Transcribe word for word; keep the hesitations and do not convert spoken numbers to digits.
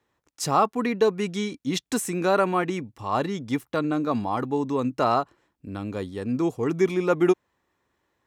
ಛಾಪುಡಿ ಡಬ್ಬಿಗಿ ಇಷ್ಟ್ ಸಿಂಗಾರ ಮಾಡಿ ಭಾರೀ ಗಿಫ್ಟ್ ಅನ್ನಂಗ ಮಾಡ್ಬೌದು ಅಂತ ನಂಗ ಯಂದೂ ಹೊಳದಿರ್ಲಿಲ್ಲ ಬಿಡು.